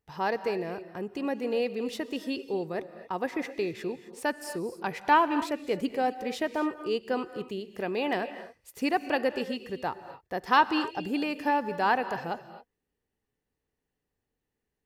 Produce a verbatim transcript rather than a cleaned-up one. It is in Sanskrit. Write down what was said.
भारतेन अन्तिमदिने विंशतिः ओवर् अवशिष्टेषु सत्सु अष्टाविंशत्यधिक त्रिशतं एकं इति क्रमेण स्थिरप्रगतिः कृता, तथापि अभिलेख विदारकः